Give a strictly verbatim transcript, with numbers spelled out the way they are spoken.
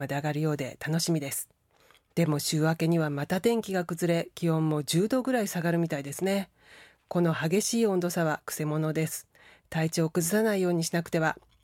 まで上がるようで楽しみです。でも週明けにはまた天気が崩れ、気温もじゅうどぐらい下がるみたいですね。この激しい温度差はくせ者です。体調を崩さないようにしなくては。